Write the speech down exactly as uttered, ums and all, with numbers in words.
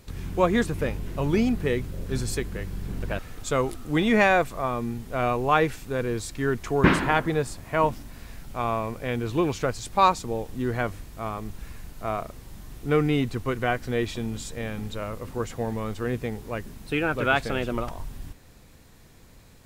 Well, here's the thing. A lean pig is a sick pig. Okay. So when you have um, a life that is geared towards happiness, health, um, and as little stress as possible, you have um, uh, no need to put vaccinations and, uh, of course, hormones or anything like. So you don't have like to vaccinate them at all?